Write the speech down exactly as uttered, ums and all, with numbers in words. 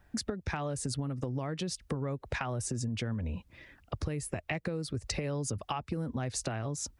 Königsberg Palace is one of the largest Baroque palaces in Germany, a place that echoes with tales of opulent lifestyles,